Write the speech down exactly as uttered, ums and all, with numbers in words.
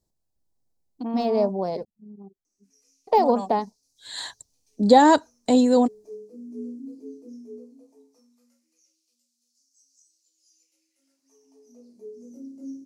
me Mm, devuelvo. ¿Te bueno, gusta? ya he ido una